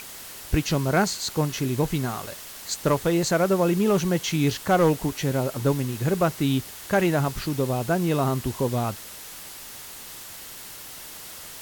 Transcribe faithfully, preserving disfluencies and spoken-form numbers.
Pričom raz skončili vo finále. Z trofeje sa radovali Miloš Mečíř, Karol Kučera a Dominik Hrbatý, Karina Habšudová, Daniela Hantuchová,